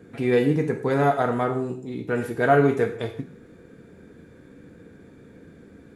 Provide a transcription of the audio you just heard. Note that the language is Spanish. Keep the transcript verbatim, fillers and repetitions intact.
aquí de allí que te pueda armar un, y planificar algo y te